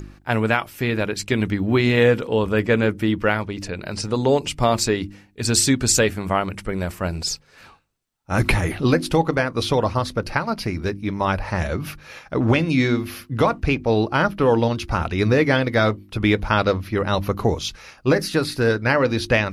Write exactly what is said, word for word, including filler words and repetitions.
and without fear that it's going to be weird or they're going to be browbeaten. And so the launch party is a super safe environment to bring their friends. Okay, let's talk about the sort of hospitality that you might have when you've got people after a launch party and they're going to go to be a part of your Alpha course. Let's just uh, narrow this down